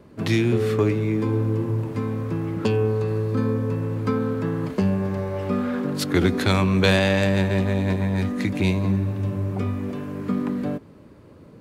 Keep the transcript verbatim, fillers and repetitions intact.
do for you. It's gonna come back again.